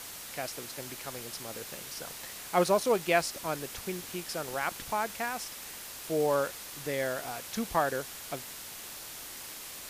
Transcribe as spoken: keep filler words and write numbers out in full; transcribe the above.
podcast that was going to be coming and some other things. So I was also a guest on the Twin Peaks Unwrapped podcast for their uh, two-parter of